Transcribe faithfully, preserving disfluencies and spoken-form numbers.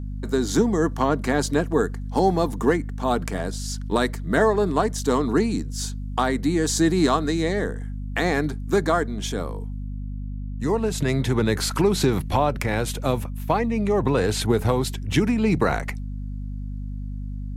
The Zoomer Podcast Network, home of great podcasts like Marilyn Lightstone Reads, Idea City on the Air, and The Garden Show. You're listening to an exclusive podcast of Finding Your Bliss with host Judy Librach.